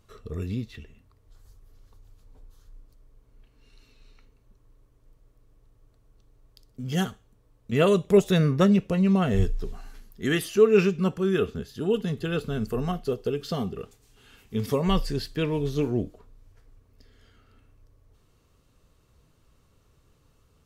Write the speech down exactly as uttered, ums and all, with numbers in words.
родителей. Я, я вот просто иногда не понимаю этого. И ведь все лежит на поверхности. Вот интересная информация от Александра. Информация из первых рук.